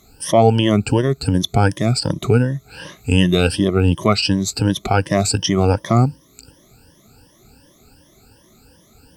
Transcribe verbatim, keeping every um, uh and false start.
Follow me on Twitter, Timmins Podcast on Twitter. And uh, if you have any questions, Timmins Podcast at gmail dot com.